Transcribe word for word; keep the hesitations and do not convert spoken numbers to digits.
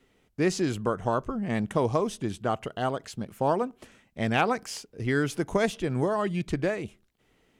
This is Bert Harper, and co-host is Doctor Alex McFarland. And Alex, here's the question. Where are you today?